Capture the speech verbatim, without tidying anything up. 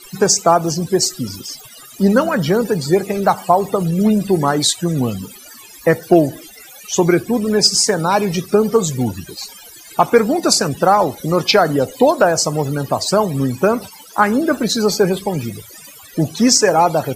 testadas em pesquisas. E não adianta dizer que ainda falta muito mais que um ano. É pouco, sobretudo nesse cenário de tantas dúvidas. A pergunta central que nortearia toda essa movimentação, no entanto, ainda precisa ser respondida. O que será da